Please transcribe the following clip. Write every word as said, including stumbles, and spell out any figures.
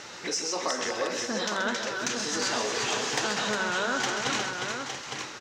This is a hard drive. Uh-huh. This is a television. Uh-huh.